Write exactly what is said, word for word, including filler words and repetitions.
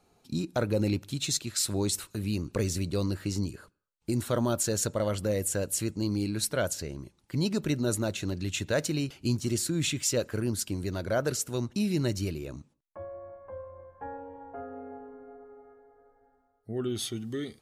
и органолептических свойств вин, произведенных из них. Информация сопровождается цветными иллюстрациями. Книга предназначена для читателей, интересующихся крымским виноградарством и виноделием. Волей судьбы